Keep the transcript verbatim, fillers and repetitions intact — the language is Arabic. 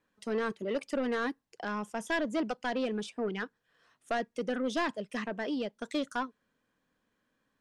فوتونات والإلكترونات، فصارت زي البطارية المشحونة. فالتدرجات الكهربائية الدقيقة